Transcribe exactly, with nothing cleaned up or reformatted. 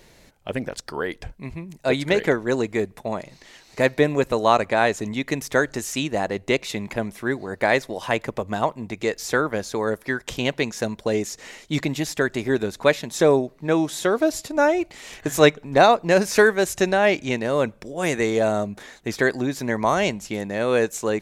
I think that's great. Mm-hmm. That's oh, you great. Make a really good point. Like I've been with a lot of guys, and you can start to see that addiction come through where guys will hike up a mountain to get service, or if you're camping someplace, you can just start to hear those questions. So no service tonight? It's like, no, no service tonight, you know, and boy, they um they start losing their minds, you know. It's like,